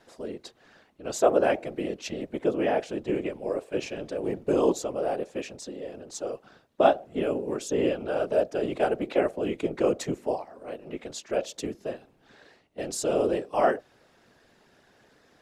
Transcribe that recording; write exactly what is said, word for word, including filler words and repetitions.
fleet. You know, some of that can be achieved because we actually do get more efficient and we build some of that efficiency in. And so, but, you know, we're seeing uh, that uh, you got to be careful. You can go too far, right? And you can stretch too thin. And so the art